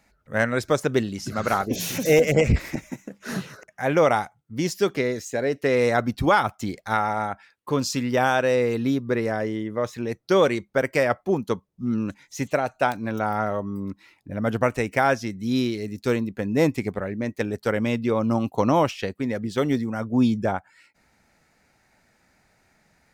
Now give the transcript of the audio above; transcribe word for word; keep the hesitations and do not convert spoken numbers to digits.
È una risposta bellissima, bravi. e, e, allora, visto che sarete abituati a consigliare libri ai vostri lettori, perché appunto mh, si tratta nella, mh, nella maggior parte dei casi di editori indipendenti che probabilmente il lettore medio non conosce, quindi ha bisogno di una guida.